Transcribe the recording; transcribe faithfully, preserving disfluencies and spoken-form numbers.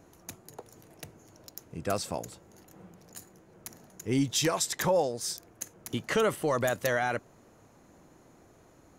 He does fold. He just calls. He could have four bet there out of...